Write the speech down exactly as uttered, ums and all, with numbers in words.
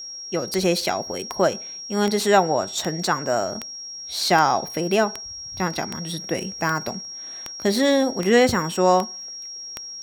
有这些小回馈，因为这是让我成长的小肥料，这样讲嘛，就是对大家懂。可是我就在想说，